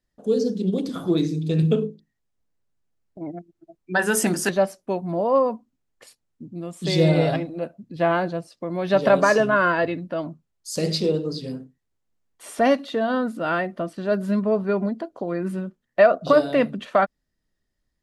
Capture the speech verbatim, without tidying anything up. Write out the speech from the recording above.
Coisa de muita coisa, entendeu? Mas assim, você já se formou? Você Já, ainda já, já se formou? Já já trabalha na assim, área, então? sete anos já. Sete anos? Ah, então você já desenvolveu muita coisa. É, quanto Já tempo de faculdade?